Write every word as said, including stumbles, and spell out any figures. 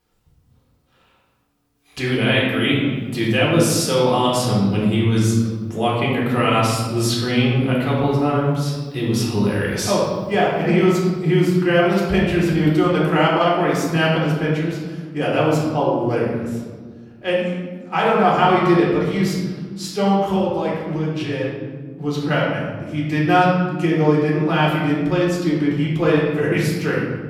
Dude, I agree. Dude, that was so awesome when he was walking across the screen a couple times. It was hilarious. Oh, yeah, and he was he was grabbing his pinchers and he was doing the crab walk where he's snapping his pinchers. Yeah, that was hilarious. And I don't know how he did it, but he's stone cold, like legit, was Crabman. He did not giggle, he didn't laugh, he didn't play it stupid, he played it very straight.